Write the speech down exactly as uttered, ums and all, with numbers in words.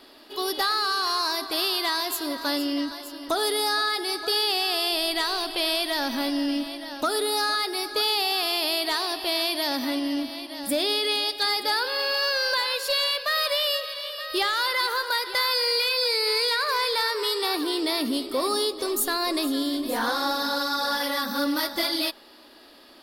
खुदा तेरा सुखन, कुरान तेरा पेरहन, कुरान तेरा पेरहन, ज़ेरे कदम अर्शे बरी या रहमतल लिल आलमीन, नहीं नहीं कोई तुम सा नहीं या रहमतल